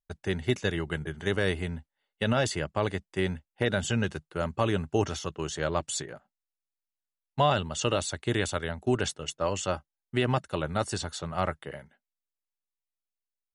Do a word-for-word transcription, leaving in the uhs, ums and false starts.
otettiin Hitlerjugendin riveihin ja naisia palkittiin heidän synnytettyään paljon puhdassotuisia lapsia. Maailma sodassa -kirjasarjan kuudestoista osa vie matkalle Natsi-Saksan arkeen.